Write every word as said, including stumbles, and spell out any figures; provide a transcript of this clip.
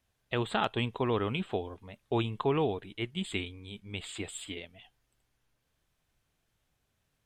È usato in colore uniforme o in colori e disegni messi assieme.